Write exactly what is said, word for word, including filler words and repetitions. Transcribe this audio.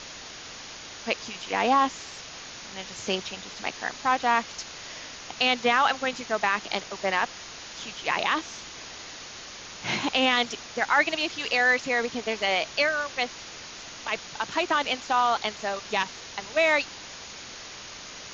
Quit Q G I S. I'm going to just save changes to my current project. And now I'm going to go back and open up Q G I S. And there are going to be a few errors here because there's an error with my a Python install. And so, yes, I'm aware